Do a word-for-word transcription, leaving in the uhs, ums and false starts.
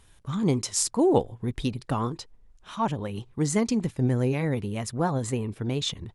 "Gone into school?" repeated Gaunt, haughtily, resenting the familiarity as well as the information.